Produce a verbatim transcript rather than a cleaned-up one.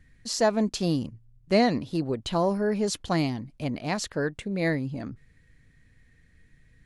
seventeen. Then he would tell her his plan and ask her to marry him.